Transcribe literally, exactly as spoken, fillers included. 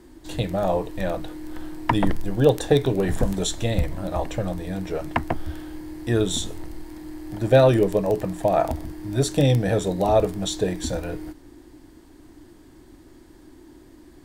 came out, and the, the real takeaway from this game, and I'll turn on the engine, is the value of an open file. This game has a lot of mistakes in it.